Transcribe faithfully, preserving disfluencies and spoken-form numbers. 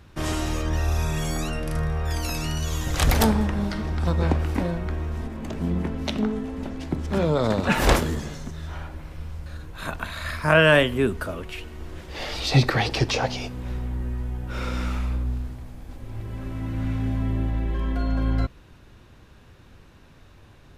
How did I do, Coach? You did great, Kid Chucky.